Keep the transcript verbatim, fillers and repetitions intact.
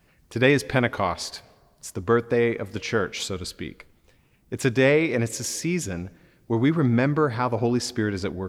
Today is Pentecost. It's the birthday of the church, so to speak. It's a day and it's a season where we remember how the Holy Spirit is at work